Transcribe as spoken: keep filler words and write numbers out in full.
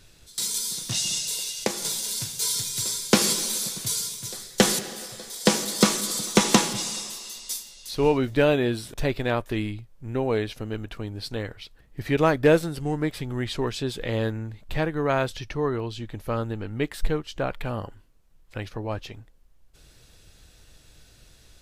So what we've done is taken out the noise from in between the snares. If you'd like dozens more mixing resources and categorized tutorials, you can find them at mix coach dot com. Thanks for watching.